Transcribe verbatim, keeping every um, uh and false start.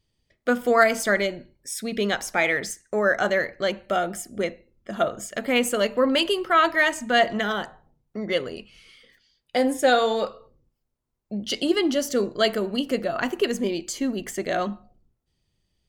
before I started sweeping up spiders or other like bugs with the hose. Okay, so like we're making progress, but not really. And so j- even just a, like a week ago, I think it was maybe two weeks ago,